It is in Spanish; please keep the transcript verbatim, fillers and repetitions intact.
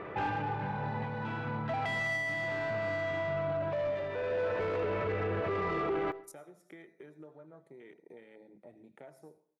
¿Sabes qué es lo bueno? Que eh, en mi caso